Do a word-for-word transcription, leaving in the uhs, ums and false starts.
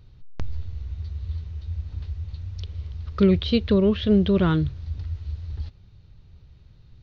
включи турушин дуран